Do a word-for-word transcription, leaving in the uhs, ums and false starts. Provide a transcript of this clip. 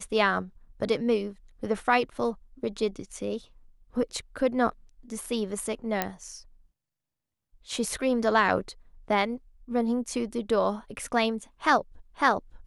the arm, but it moved with a frightful rigidity which could not deceive a sick nurse. She screamed aloud, then, running to the door, exclaimed, "Help! Help!"